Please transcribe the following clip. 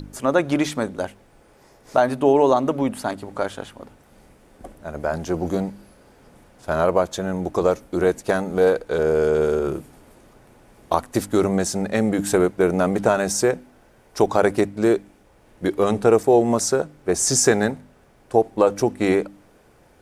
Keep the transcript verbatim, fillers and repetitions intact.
da girişmediler. Bence doğru olan da buydu sanki bu karşılaşmada. Yani bence bugün Fenerbahçe'nin bu kadar üretken ve e, aktif görünmesinin en büyük sebeplerinden bir tanesi çok hareketli bir ön tarafı olması ve Sisse'nin topla çok iyi